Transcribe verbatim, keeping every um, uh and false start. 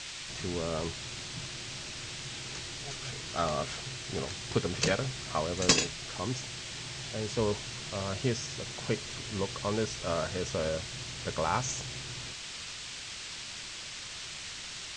to um, uh, you know, put them together however it comes. And so uh, here's a quick look on this. Uh, here's uh, the glass.